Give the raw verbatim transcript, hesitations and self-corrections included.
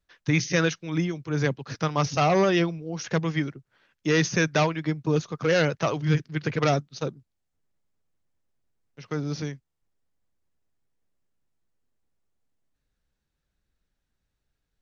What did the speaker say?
Tem cenas com o Leon, por exemplo, que você tá numa sala e aí um monstro quebra o vidro. E aí você dá o New Game Plus com a Claire, tá, o vidro, o vidro tá quebrado, sabe? As coisas assim.